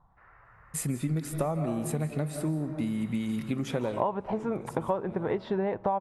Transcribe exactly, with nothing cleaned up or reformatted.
تحس ان في ميكس طعم لسانك نفسه بي... بيجيله شلل. اه بتحس ان خلاص انت مبقتش ضايق طعم